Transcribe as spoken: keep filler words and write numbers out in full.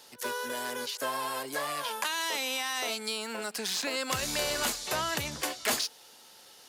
И ты меня мечтаешь. Ай-яй, Нина, ты же мой мелатонин. Как